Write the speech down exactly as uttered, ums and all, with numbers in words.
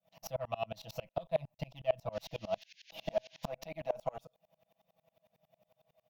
So her mom is just like, okay, take your dad's horse, good luck. Yeah, like, take your dad's horse.